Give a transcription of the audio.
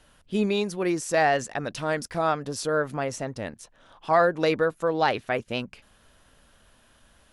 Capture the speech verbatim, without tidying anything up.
He means what he says, and the time's come to serve my sentence. Hard labor for life, I think.